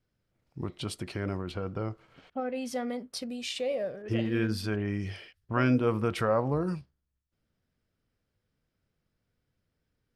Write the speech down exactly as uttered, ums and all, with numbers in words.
With just a can over his head, though. Parties are meant to be shared. He and... is a friend of the traveler.